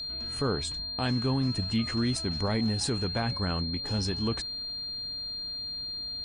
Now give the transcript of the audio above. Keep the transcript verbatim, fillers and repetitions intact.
First, I'm going to decrease the brightness of the background because it looks